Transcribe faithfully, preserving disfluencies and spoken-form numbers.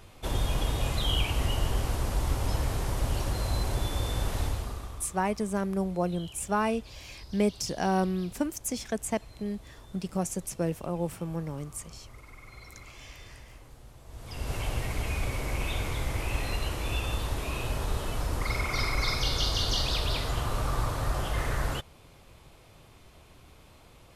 Zweite Sammlung, Volume zwei, mit ähm, fünfzig Rezepten und die kostet zwölf Euro fünfundneunzig.